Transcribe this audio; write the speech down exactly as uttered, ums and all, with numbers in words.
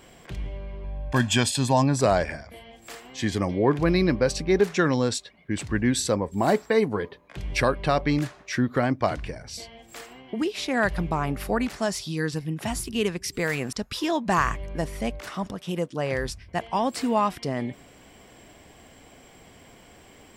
for just as long as I have. She's an award-winning investigative journalist who's produced some of my favorite chart-topping true crime podcasts. We share a combined forty plus years of investigative experience to peel back the thick, complicated layers that all too often